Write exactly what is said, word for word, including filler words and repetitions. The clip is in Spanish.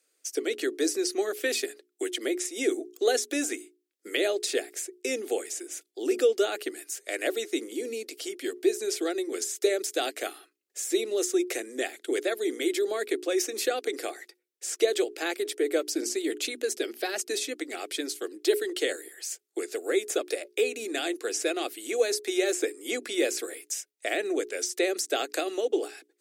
to make your business more efficient, which makes you less busy. Mail checks, invoices, legal documents, and everything you need to keep your business running with Stamps dot com. Seamlessly connect with every major marketplace and shopping cart. Schedule package pickups and see your cheapest and fastest shipping options from different carriers, with rates up to eighty-nine percent off U S P S and U P S rates, and with the Stamps dot com mobile app.